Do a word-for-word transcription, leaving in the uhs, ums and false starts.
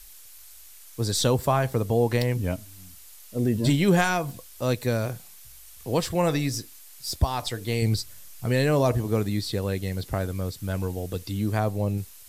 was it SoFi for the bowl game? Yeah. Allegiant. Do you have like a which one of these spots or games? I mean, I know a lot of people go to the U C L A game as probably the most memorable, but do you have one